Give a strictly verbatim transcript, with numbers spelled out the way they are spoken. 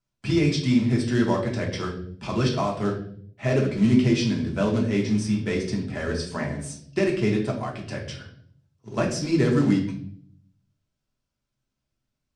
P H D in History of Architecture, published author, head of a communication and development agency based in Paris, France, dedicated to architecture. Let's meet every week.